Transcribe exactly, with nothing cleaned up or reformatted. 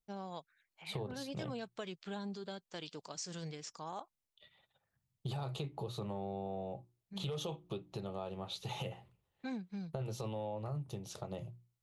あ、えーそうで古着でもすね。やっぱりブランドだったりとかするんですか？いや、結構その、うん。キロショップってのがありまして、うん、うん。なんでその、なんていうんですかね。